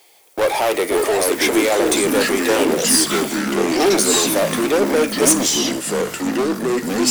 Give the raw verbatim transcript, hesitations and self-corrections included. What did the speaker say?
What Heidegger calls the triviality of everydayness. Means that in fact we don't make this